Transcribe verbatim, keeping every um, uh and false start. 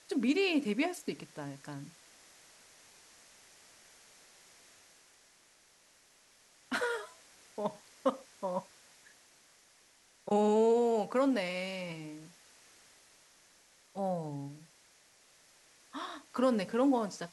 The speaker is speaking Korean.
좀 미리 대비할 수도 있겠다 약간. 어. 어. 오 그렇네. 어. 그렇네. 그런 건 진짜